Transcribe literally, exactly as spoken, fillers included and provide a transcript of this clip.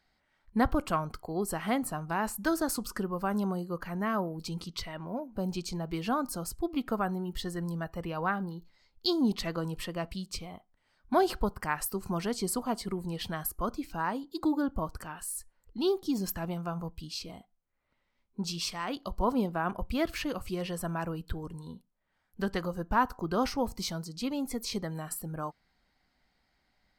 Na początku zachęcam Was do zasubskrybowania mojego kanału, dzięki czemu będziecie na bieżąco z publikowanymi przeze mnie materiałami i niczego nie przegapicie. Moich podcastów możecie słuchać również na Spotify i Google Podcasts. Linki zostawiam Wam w opisie. Dzisiaj opowiem Wam o pierwszej ofierze zamarłej Turni. Do tego wypadku doszło w tysiąc dziewięćset siedemnastym roku.